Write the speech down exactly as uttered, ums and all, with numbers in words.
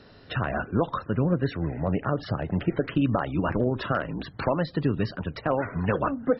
Tyre, lock the door of this room on the outside and keep the key by you at all times. Promise to do this and to tell no one. Oh, but